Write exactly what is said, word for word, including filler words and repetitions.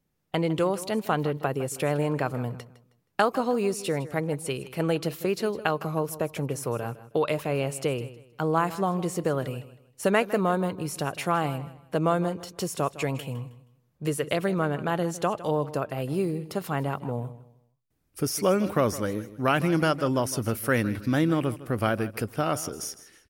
and endorsed and funded by the Australian Government. Alcohol use during pregnancy can lead to fetal alcohol spectrum disorder, or F A S D, a lifelong disability. So make the moment you start trying the moment to stop drinking. Visit every moment matters dot org dot a u to find out more. For Sloane Crosley, writing about the loss of a friend may not have provided catharsis,